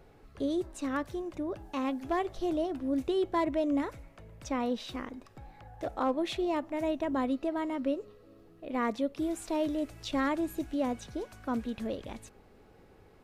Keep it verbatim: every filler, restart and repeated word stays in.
এই চা কিন্তু একবার খেলে ভুলতেই পারবেন না চায়ের স্বাদ। তো অবশ্যই আপনারা এটা বাড়িতে বানাবেন। রাজকীয় স্টাইলের চা রেসিপি আজকে কমপ্লিট হয়ে গেছে।